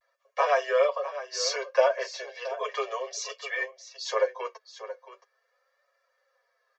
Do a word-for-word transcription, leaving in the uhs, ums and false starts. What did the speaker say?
Par ailleurs, Ceuta est une ville autonome située sur la côte sur la côte